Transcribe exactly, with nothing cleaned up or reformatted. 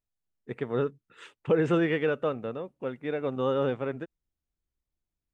Es que por, por eso dije que era tonto, ¿no? Cualquiera con dos dedos de frente.